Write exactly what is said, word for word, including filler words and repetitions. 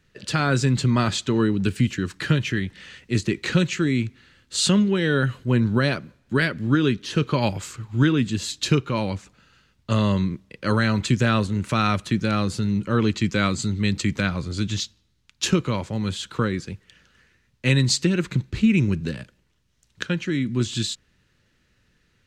ties into my story with the future of country is that country, somewhere when rap rap really took off, really just took off um, around two thousand five, two thousand, early two thousands, mid two thousands. It just took off almost crazy. And instead of competing with that, country was just